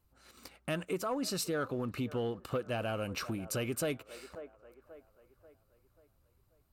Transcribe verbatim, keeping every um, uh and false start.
And it's always hysterical when people put that out on tweets. Like, it's like,